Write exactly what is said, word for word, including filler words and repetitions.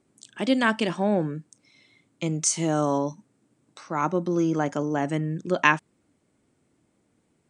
I did not get home until probably like eleven after